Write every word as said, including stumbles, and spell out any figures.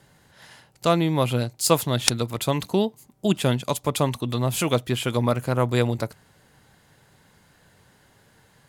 to on mi może cofnąć się do początku, uciąć od początku do na przykład pierwszego markera, bo ja mu tak